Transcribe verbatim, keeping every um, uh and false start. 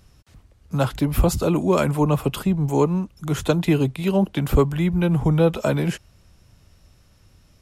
Nachdem fast alle Ureinwohner vertrieben wurden, gestand die Regierung den verbliebenen hundert einen